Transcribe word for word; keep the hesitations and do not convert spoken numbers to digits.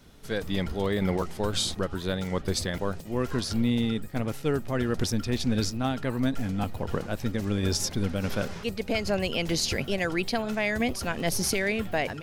Fit the employee in the workforce, representing what they stand for. Workers need kind of a third-party representation that is not government and not corporate. I think it really is to their benefit. It depends on the industry. In a retail environment, it's not necessary, but